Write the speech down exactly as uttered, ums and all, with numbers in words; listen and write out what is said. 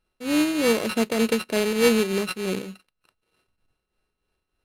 Mm, no, o sea, ¿cuánto está el medio más o menos?